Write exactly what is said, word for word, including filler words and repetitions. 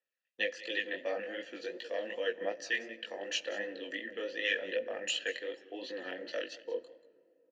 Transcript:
Nächstgelegene Bahnhöfe sind Traunreut-Matzing, Traunstein sowie Übersee an der Bahnstrecke Rosenheim–Salzburg.